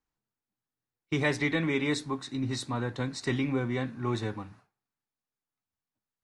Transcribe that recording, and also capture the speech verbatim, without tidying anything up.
He has written various books in his mother tongue, Stellingwervian Low German.